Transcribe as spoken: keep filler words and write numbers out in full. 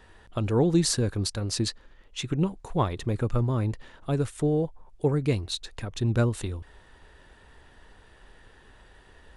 Under all these circumstances, she could not quite make up her mind either for or against Captain Bellfield.